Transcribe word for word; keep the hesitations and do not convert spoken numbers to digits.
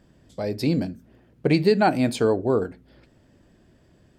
by a demon, but he did not answer a word.